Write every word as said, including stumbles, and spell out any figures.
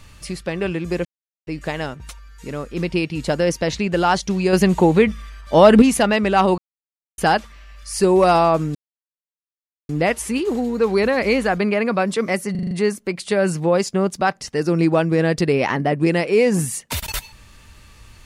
you spend a little bit of you kind of, you know, imitate each other, especially the last two years in COVID. और भी समय मिला होगा साथ. So, um, let's see who the winner is. I've been getting a bunch of messages, pictures, voice notes, but there's only one winner today, and that winner is...